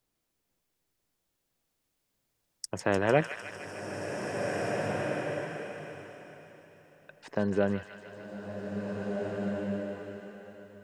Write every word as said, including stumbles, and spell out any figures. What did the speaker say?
أسهلها لك. في تنزانيا.